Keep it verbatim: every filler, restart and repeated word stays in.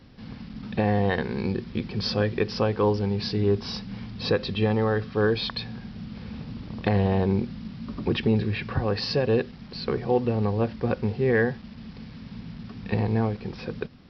and you can cycle it cycles, and you see it's set to January first, and which means we should probably set it. So we hold down the left button here, and now we can set the